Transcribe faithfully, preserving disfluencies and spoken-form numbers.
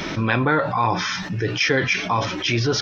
member of the Church of Jesus